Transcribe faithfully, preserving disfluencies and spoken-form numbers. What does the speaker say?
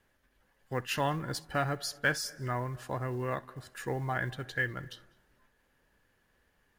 Rochon is perhaps best known for her work with Troma Entertainment.